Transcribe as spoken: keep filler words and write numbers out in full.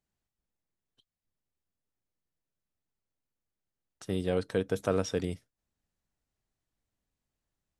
Sí, ya ves que ahorita está la serie.